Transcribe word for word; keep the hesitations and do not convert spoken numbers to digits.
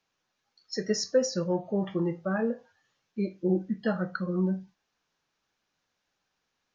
Cette espèce se rencontre au Népal et au Uttarakhand.